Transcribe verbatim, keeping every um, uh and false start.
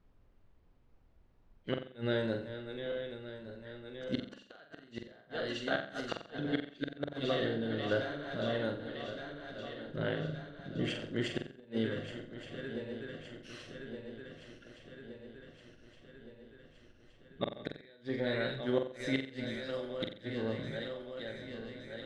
Aynen aynen. Aynen aynen aynen aynen. Yatış tatilci ya. Yatış tatilci. Aynen öyle. Aynen. Aynen. Müşteri, müşteri deneyimi. Müşteri deneyimi. Müşteri deneyimi. Müşteri deneyimi. Müşteri deneyimi. Noktaya gelecek aynen. Cuvası gelecek. Güzel olacak. Güzel olacak.